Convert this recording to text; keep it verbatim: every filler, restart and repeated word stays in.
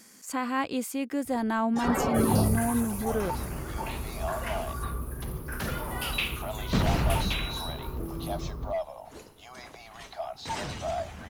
साहा एसे गोजानाव मानसिनि न' नुहुरो।